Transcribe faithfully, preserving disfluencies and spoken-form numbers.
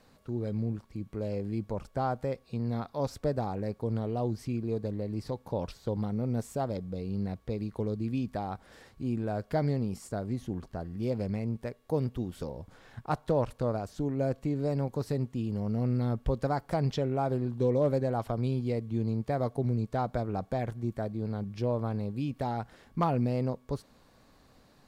multiple riportate in ospedale con l'ausilio dell'elisoccorso, ma non sarebbe in pericolo di vita. Il camionista risulta lievemente contuso. A Tortora, sul Tirreno Cosentino, non potrà cancellare il dolore della famiglia e di un'intera comunità per la perdita di una giovane vita, ma almeno possiamo